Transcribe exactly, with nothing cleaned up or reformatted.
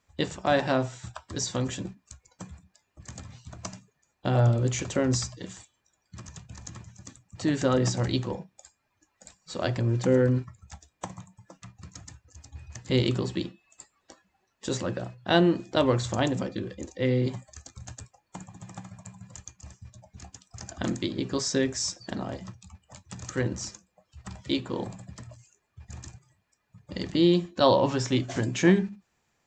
if I have this function uh, which returns if two values are equal. So I can return A equals B, just like that. And that works fine if I do int A and B equals six and I print equal A B. That'll obviously print true.